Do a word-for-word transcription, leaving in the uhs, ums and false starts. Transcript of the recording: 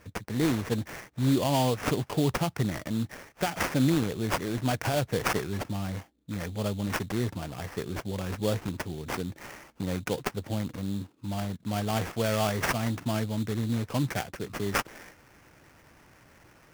to believe, and you are sort of caught up in it. And that's, for me, it was it was my purpose. It was my, you know, what I wanted to do with my life. It was what I was working towards, and, you know, got to the point in my my life where I signed my one billion year contract, which is